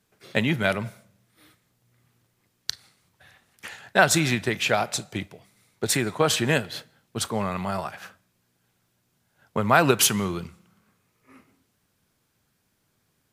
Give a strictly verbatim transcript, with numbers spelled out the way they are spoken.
And you've met them. Now, it's easy to take shots at people. But see, the question is, what's going on in my life? When my lips are moving,